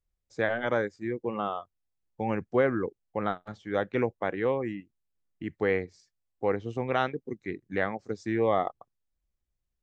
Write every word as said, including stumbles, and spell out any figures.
sean agradecidos con la, con el pueblo, con la ciudad que los parió y, y pues por eso son grandes porque le han ofrecido a,